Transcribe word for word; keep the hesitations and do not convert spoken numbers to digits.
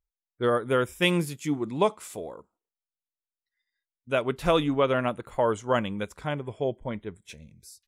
There are, there are things that you would look for that would tell you whether or not the car is running. That's kind of the whole point of James.